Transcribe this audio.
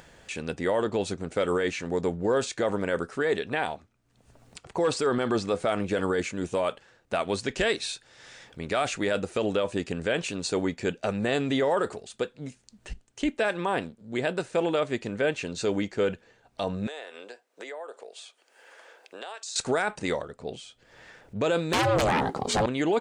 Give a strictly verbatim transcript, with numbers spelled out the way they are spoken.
that the Articles of Confederation were the worst government ever created. Now, of course, there are members of the founding generation who thought that was the case. I mean, gosh, we had the Philadelphia Convention so we could amend the Articles. But keep that in mind. We had the Philadelphia Convention so we could amend the Articles. Not scrap the Articles, but amend the Articles. When you look